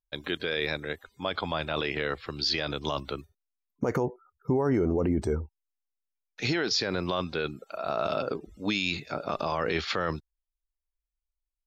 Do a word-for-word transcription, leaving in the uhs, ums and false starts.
And good day, Henrik. Michael Mainelli here from Z N in London. Michael, who are you and what do you do? Here at Z N in London, uh, we are a firm